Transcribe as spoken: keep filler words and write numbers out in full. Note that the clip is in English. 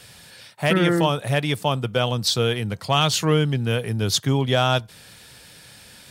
How True. do you find how do you find the balance uh, in the classroom, in the in the schoolyard?